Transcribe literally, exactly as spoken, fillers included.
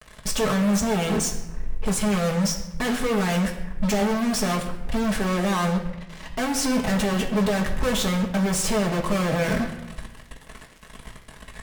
Still on his knees, his hands, at full length, dragging himself painfully along, and soon entered the dark portion of this terrible corridor.